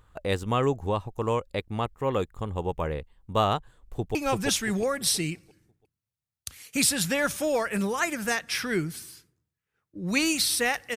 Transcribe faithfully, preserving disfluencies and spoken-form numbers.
asthma ৰোগ হোৱাসকলৰ একমাত্ৰ লক্ষণ হ'ব পাৰে বা ফুপ- of this reward seat, he says, therefore, in light of that truth, we set